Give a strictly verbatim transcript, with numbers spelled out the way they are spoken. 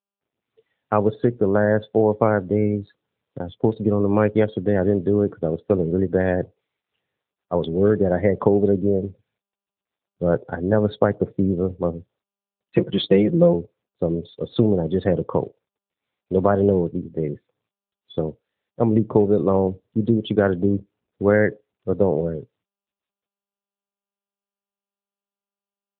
I was sick the last four or five days. I was supposed to get on the mic yesterday. I didn't do it because I was feeling really bad. I was worried that I had COVID again, but I never spiked a fever. My temperature stayed low, so I'm assuming I just had a cold. Nobody knows these days. So I'm going to leave COVID alone. You do what you got to do. Wear it or don't wear it.